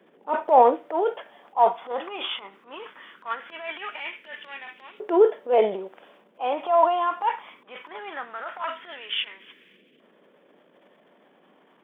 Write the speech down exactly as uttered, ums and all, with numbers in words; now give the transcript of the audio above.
upon tooth observation means कौन सी value n plus one upon tooth value. n क्या होगा यहाँ पर जितने भी नंबर ऑफ ऑब्जर्वेशन।